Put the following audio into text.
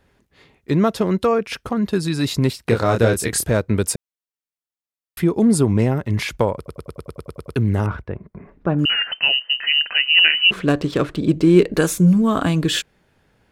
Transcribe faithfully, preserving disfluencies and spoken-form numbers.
In Mathe und Deutsch konnte sie sich nicht gerade als Experten bezeichnen. Für umso mehr in Sport, im Nachdenken. Beim hatte ich auf die Idee, dass nur ein Gest